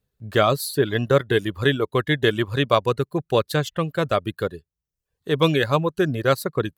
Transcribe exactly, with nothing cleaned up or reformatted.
Gas cylinder delivery ଲୋକଟି delivery ବାବଦକୁ ପଚାଶ ଟଙ୍କା ଦାବି କରେ ଏବଂ ଏହା ମୋତେ ନିରାଶ କରିଦିଏ।